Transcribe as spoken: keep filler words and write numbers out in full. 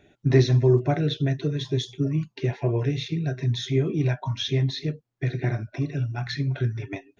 Desenvolupar els mètodes d'estudi que afavoreixin l'atenció i la consciència per garantir el màxim rendiment.